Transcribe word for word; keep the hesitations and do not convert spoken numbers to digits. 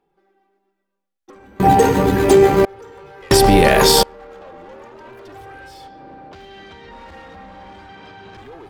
S B S.